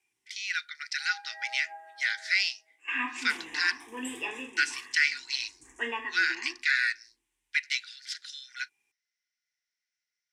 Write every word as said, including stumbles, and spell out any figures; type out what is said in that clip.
ที่เรากำลังจะเล่าต่อไปเนี้ยอยากให้ฟังทุกท่านตัดสินใจเอาเองว่าไอ้การเป็นเด็กโฮมสคูลแล้ว